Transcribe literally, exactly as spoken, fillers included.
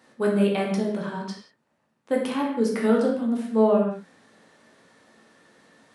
When they entered the hut, the cat was curled up on the floor.